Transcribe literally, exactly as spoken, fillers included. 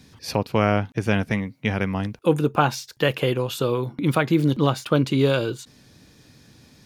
software? Is there anything you had in mind? Over the past decade or so, in fact, even the last twenty years,